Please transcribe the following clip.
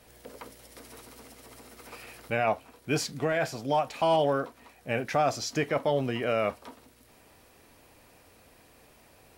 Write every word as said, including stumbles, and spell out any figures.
Now, this grass is a lot taller, and it tries to stick up on the uh,